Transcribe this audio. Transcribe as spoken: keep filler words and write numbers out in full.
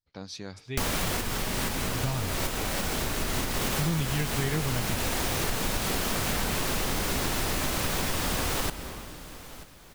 Tan siyah. They gone. And only years later when I